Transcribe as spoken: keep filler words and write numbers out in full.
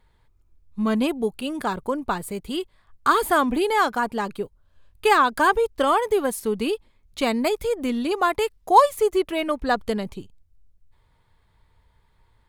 મને બુકિંગ કારકુન પાસેથી આ સાંભળીને આઘાત લાગ્યો કે આગામી ત્રણ દિવસ સુધી ચેન્નઈથી દિલ્હી માટે કોઈ સીધી ટ્રેન ઉપલબ્ધ નથી.